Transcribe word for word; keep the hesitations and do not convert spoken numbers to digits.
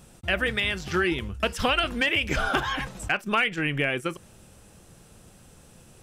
Every man's dream. A ton of miniguns. That's my dream, guys. That's